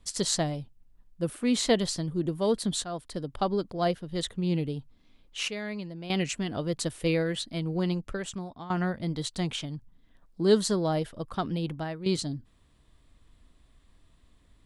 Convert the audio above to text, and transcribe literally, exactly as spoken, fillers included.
is to say, the free citizen who devotes himself to the public life of his community, sharing in the management of its affairs and winning personal honor and distinction, lives a life accompanied by reason.